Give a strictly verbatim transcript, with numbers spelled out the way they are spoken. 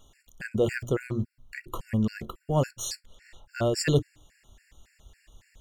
and Ethereum, Bitcoin like wallets. Uh, so look,